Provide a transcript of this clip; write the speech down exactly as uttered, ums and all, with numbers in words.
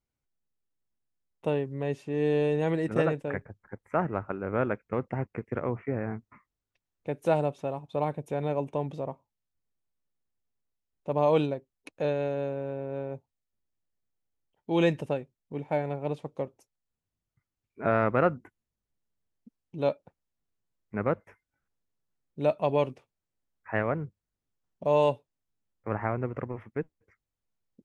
طيب ماشي. نعمل ايه خلي تاني بالك طيب؟ كانت كانت سهلة، خلي بالك انت قلت حاجات كتير قوي فيها يعني. كانت سهلة بصراحة، بصراحة كانت يعني، انا غلطان بصراحة. طب هقول لك. أه... قول انت طيب، قول حاجة، انا خلاص فكرت. آه بلد. لا. نبات. لا برضه. حيوان. اه. طب الحيوان ده بيتربى في البيت؟